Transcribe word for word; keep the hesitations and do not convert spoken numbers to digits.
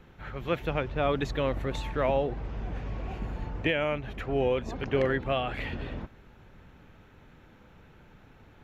I've left the hotel, just going for a stroll down towards Midori Park.